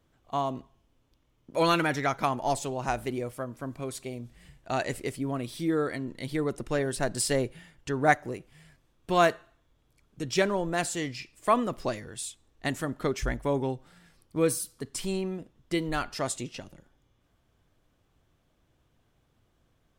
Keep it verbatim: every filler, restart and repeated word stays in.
Um, Orlando Magic dot com also will have video from from post game uh, if if you want to hear and hear what the players had to say directly. But the general message from the players and from Coach Frank Vogel was the team did not trust each other.